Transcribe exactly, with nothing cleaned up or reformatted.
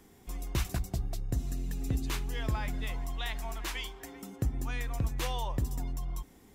It's just real like that. Black on the beat. Wade on the board.